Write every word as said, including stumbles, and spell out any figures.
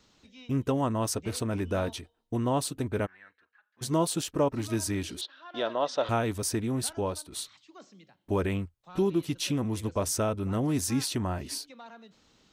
Então a nossa personalidade, o nosso temperamento, os nossos próprios desejos e a nossa raiva seriam expostos. Porém, tudo o que tínhamos no passado não existe mais.